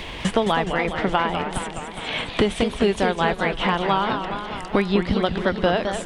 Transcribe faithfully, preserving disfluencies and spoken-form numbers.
the library provides. This includes our library catalog, where you can look for books